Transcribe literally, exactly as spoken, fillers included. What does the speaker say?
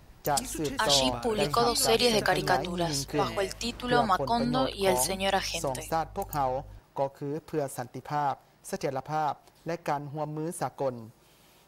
Allí publicó dos series de caricaturas, bajo el título Macondo y El Señor Agente.